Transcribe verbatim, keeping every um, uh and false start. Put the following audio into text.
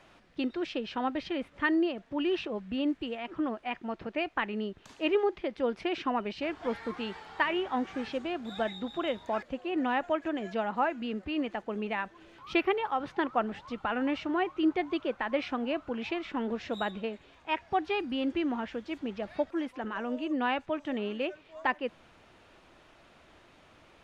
কিন্তু সেই সমাবেশের স্থান নিয়ে পুলিশ ও বিএনপি এখনও একমত হতে পারেনি। এরই মধ্যে চলছে সমাবেশের প্রস্তুতি। তারই অংশ হিসেবে বুধবার দুপুরের পর থেকে নয়াপল্টনে জড়ো হয় বিএনপি নেতাকর্মীরা। সেখানে অবস্থান কর্মসূচি পালনের সময় তিনটার দিকে তাদের সঙ্গে পুলিশের সংঘর্ষ বাধে। এক পর্যায়ে বিএনপি মহাসচিব মির্জা ফখরুল ইসলাম আলমগীর নয়াপল্টনে এলে তাকে